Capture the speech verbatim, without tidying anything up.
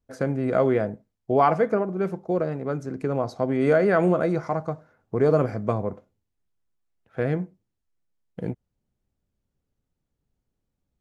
الاجسام دي قوي يعني. وعلى فكره برضو ليا في الكوره، يعني بنزل كده مع اصحابي، هي اي عموما اي حركه ورياضه انا بحبها برضو. فاهم؟ انت